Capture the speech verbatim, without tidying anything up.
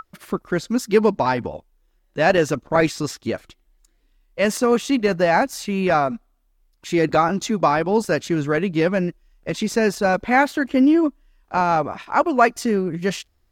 for Christmas, give a Bible. That is a priceless gift. And so she did that. She um, she had gotten two Bibles that she was ready to give, and, and she says, uh, Pastor, can you, uh, I would like to just